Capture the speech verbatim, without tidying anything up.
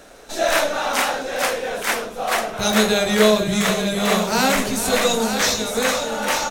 دم دریا، بیرونیا، هر کی صدامو میشنوه